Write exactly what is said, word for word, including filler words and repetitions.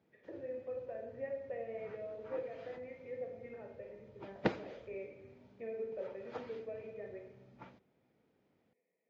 Es de importancia, pero juega tenis y es aficionado al tenis. Es una persona que, que me gusta el tenis, entonces voy a ir ya de